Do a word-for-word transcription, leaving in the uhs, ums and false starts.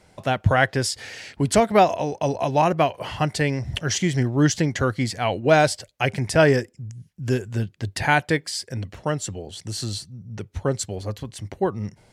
that practice. We talk about a, a lot about hunting, or excuse me, roosting turkeys out west. I can tell you the, the, the tactics and the principles. This is the principles. That's what's important.